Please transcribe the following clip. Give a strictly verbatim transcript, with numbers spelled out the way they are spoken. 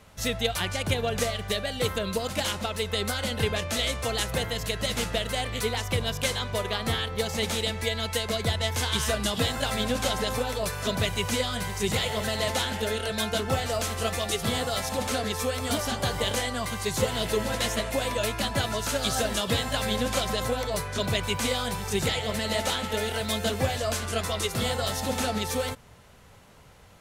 Sitio al que hay que volver, te ve hizo en Boca, Pablito y Mar en River Plate. Por las veces que te vi perder y las que nos quedan por ganar, yo seguir en pie, no te voy a dejar. Y son noventa minutos de juego, competición. Si caigo me levanto y remonto el vuelo. Rompo mis miedos, cumplo mis sueños, salto al terreno. Si sueno tú mueves el cuello y cantamos hoy. Y son noventa minutos de juego, competición. Si caigo me levanto y remonto el vuelo. Rompo mis miedos, cumplo mis sueños.